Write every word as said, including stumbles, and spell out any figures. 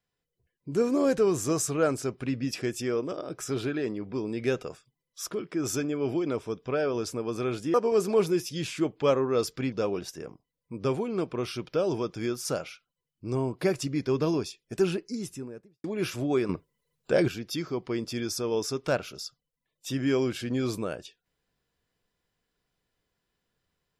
Давно этого засранца прибить хотел, но, к сожалению, был не готов. Сколько из-за него воинов отправилось на возрождение, была бы возможность еще пару раз при удовольствием. Довольно прошептал в ответ Саш. «Но как тебе это удалось? Это же истина, ты всего лишь воин». Так же тихо поинтересовался Таршис. «Тебе лучше не знать».